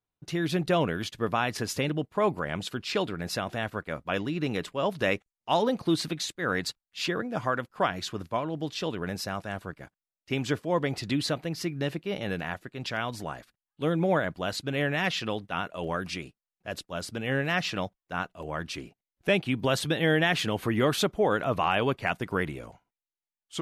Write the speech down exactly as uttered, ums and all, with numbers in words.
volunteers and donors to provide sustainable programs for children in South Africa by leading a twelve-day, all-inclusive experience sharing the heart of Christ with vulnerable children in South Africa. Teams are forming to do something significant in an African child's life. Learn more at blessman international dot org. That's blessman international dot org. Thank you, Blessman International, for your support of Iowa Catholic Radio.